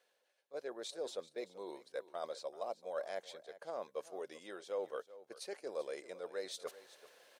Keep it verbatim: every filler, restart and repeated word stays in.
But there were still some big moves that promise a lot more action to come before the year's over, particularly in the race to